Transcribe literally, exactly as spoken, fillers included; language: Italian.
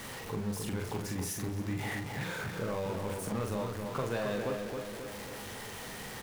con i nostri percorsi di studi, però forse non lo so, cos'è...